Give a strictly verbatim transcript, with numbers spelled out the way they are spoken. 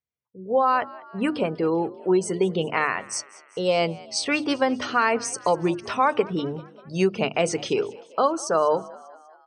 What you can do with linking ads and three different types of retargeting you can execute. Also,